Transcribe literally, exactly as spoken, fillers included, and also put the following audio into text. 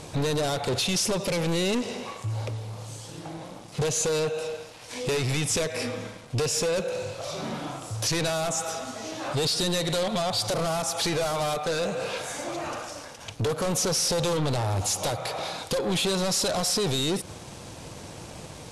mě nějaké číslo první, deset, je jich víc jak deset, třináct, ještě někdo má čtrnáct, přidáváte, dokonce sedmnáct, tak to už je zase asi víc.